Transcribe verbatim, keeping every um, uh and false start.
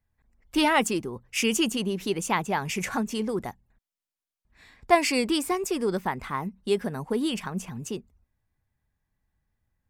第二季度实际 G D P 的下降是创纪录的，但是第三季度的反弹也可能会异常强劲。